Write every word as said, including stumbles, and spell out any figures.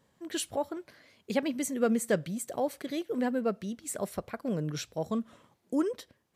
gesprochen. Ich habe mich ein bisschen über Mister Beast aufgeregt und wir haben über Babys auf Verpackungen gesprochen und